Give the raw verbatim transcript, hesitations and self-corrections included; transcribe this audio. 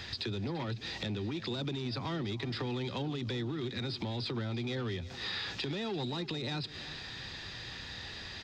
to the north, and the weak Lebanese army controlling only Beirut and a small surrounding area. Gemayel will likely ask